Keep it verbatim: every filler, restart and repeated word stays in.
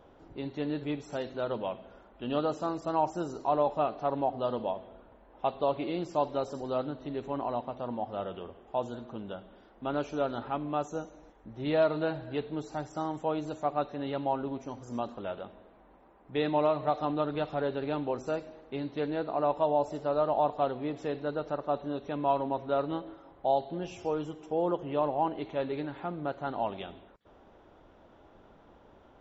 internet veb saytlari bor. Dunyoda son sanoqsiz aloqa tarmoqlari bor. Hattoki eng soddasi ularning telefon aloqa tarmoqlaridir hozirgi kunda. Mana shularning hammasi deyarli yetmish sakson foiz faqatgina yomonlik uchun xizmat qiladi. Bemalol raqamlarga qaraydigan bo'lsak, internet aloqa vositalari orqali veb-saytlarda tarqatilayotgan ma'lumotlarni oltmish foiz to'liq yolg'on ekanligini hamma tan olgan.